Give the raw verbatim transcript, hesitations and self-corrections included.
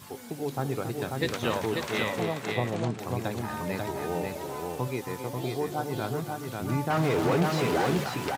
후보 단위로 했잖아요. 했죠. 소형 구성에는 정의당이 보내고 거기에 대해서 후보 단위라는 우리 당의 원칙 원칙이